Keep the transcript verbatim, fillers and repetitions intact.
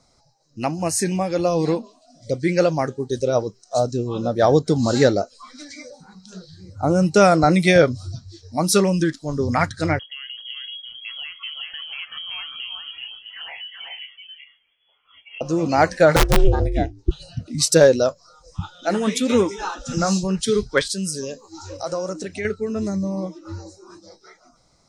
ನಮ್ಮ ಸಿನಿಮಾಗೆಲ್ಲ ಅವರು ಡಬ್ಬಿಂಗ್ ಎಲ್ಲ ಮಾಡಿಕೊಟ್ಟಿದ್ರೆ ಅವತ್ತು ಅದು ನಾವು ಯಾವತ್ತೂ ಮರೆಯಲ್ಲ. ಹಂಗಂತ ನನಗೆ ಮನ್ಸಲ್ಲಿ ಒಂದು ಇಟ್ಕೊಂಡು ನಾಟಕ ನಾಟಕ ಅದು ನಾಟಕ ಆಡೋದು ನನಗೆ ಇಷ್ಟ ಇಲ್ಲ. ನನಗೊಂಚೂರು ನಮ್ಗೊಂಚೂರು ಕ್ವೆಶನ್ಸ್ ಇದೆ, ಅದು ಅವ್ರ ಹತ್ರ ಕೇಳ್ಕೊಂಡು ನಾನು